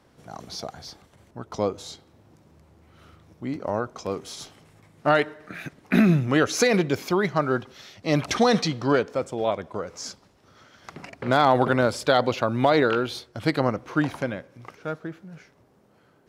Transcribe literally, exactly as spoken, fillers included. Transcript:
down the size. We're close. We are close. All right, we are sanded to three hundred twenty grit. That's a lot of grits. Now we're gonna establish our miters. I think I'm gonna pre-finish. Should I pre-finish?